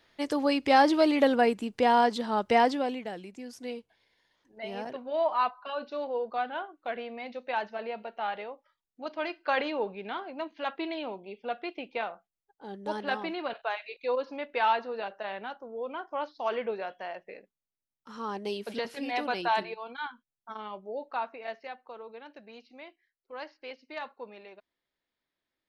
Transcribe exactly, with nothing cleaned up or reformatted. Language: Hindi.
ने तो वही प्याज वाली डलवाई थी, प्याज, हाँ प्याज वाली डाली थी उसने। नहीं तो यार वो आपका जो होगा ना, कढ़ी में जो प्याज वाली आप बता रहे हो, वो थोड़ी कड़ी होगी ना, एकदम फ्लफी नहीं होगी। फ्लफी थी क्या? अ, वो ना ना। फ्लफी नहीं बन पाएगी, क्यों उसमें प्याज हो जाता है ना, तो वो ना थोड़ा सॉलिड हो जाता है फिर। हाँ नहीं, और जैसे फ्लफी मैं तो नहीं बता थी। रही हूँ ना, हाँ वो काफी ऐसे आप करोगे ना तो बीच में थोड़ा स्पेस भी आपको मिलेगा।